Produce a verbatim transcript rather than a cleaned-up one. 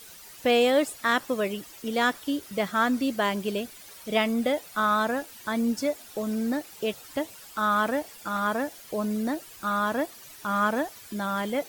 payers app വഴി ഇലാക്കി ദെഹാന്തി ബാങ്കിലെ രണ്ട് ആറ് അഞ്ച് ഒന്ന് എട്ട് ആറ് ആറ് ഒന്ന് ആറ് ആറ് നാല്